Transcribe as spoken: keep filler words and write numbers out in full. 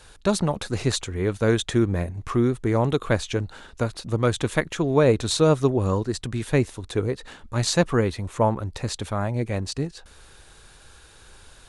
Does not the history of those two men prove beyond a question that the most effectual way to serve the world is to be faithful to it by separating from and testifying against it?